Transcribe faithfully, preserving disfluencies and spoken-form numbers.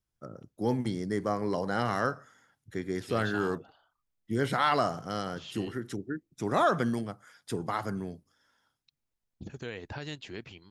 呃，国米那帮老男孩儿给给绝算是杀了。绝杀了啊，九是，十九十九十二分钟啊，九十八分钟。对，他先绝平